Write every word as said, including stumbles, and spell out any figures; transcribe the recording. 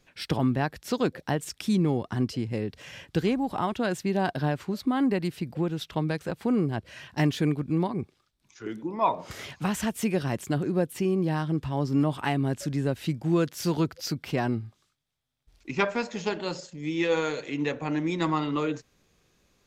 Stromberg zurück als Kino-Antiheld. Drehbuchautor ist wieder Ralf Husmann, der die Figur des Strombergs erfunden hat. Einen schönen guten Morgen. Schönen guten Morgen. Was hat Sie gereizt, nach über zehn Jahren Pause noch einmal zu dieser Figur zurückzukehren? Ich habe festgestellt, dass wir in der Pandemie nochmal eine neue